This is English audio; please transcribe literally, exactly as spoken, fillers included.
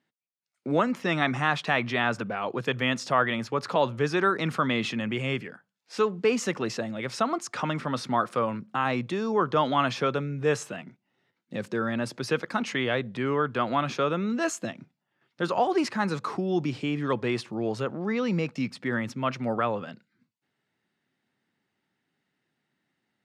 One thing I'm hashtag jazzed about with advanced targeting is what's called visitor information and behavior. So basically saying, like, if someone's coming from a smartphone, I do or don't want to show them this thing. If they're in a specific country, I do or don't want to show them this thing. There's all these kinds of cool behavioral-based rules that really make the experience much more relevant.